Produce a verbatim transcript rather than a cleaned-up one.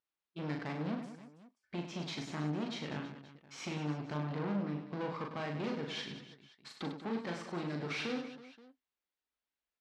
И, наконец, к пяти часам вечера, сильно утомленный, плохо пообедавший, с тупой тоской на душе,